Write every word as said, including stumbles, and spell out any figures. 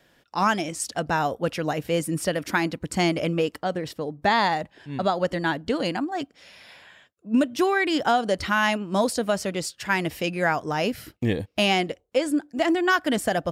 honest about what your life is instead of trying to pretend and make others feel bad mm. about what they're not doing. I'm like, majority of the time, most of us are just trying to figure out life. Yeah. And isn't and they're not going to set up a